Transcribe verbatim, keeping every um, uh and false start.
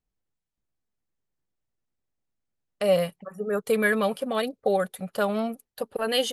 É, mas o meu tem meu irmão que mora em Porto, então tô planejando